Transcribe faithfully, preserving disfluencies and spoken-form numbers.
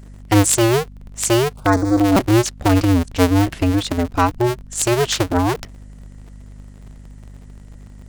And see, see, cried the little Whitneys, pointing with jubilant fingers to their papa. See what she brought?